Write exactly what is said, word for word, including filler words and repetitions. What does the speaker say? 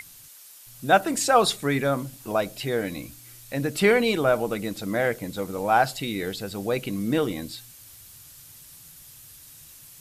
Nothing sells freedom like tyranny, and the tyranny leveled against Americans over the last two years has awakened millions